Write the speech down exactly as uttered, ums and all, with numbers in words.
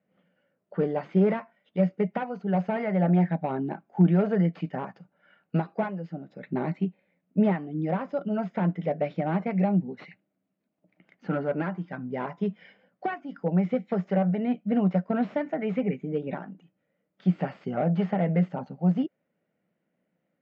Quella sera li aspettavo sulla soglia della mia capanna, curioso ed eccitato, ma quando sono tornati mi hanno ignorato nonostante li abbia chiamati a gran voce. Sono tornati cambiati, quasi come se fossero venuti a conoscenza dei segreti dei grandi. Chissà se oggi sarebbe stato così.